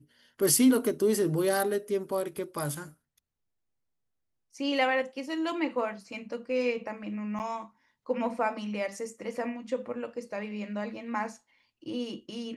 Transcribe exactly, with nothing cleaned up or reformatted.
Pues sí, lo que tú dices, voy a darle tiempo a ver qué pasa. Sí, la verdad que eso es lo mejor. Siento que también uno como familiar se estresa mucho por lo que está viviendo alguien más y, y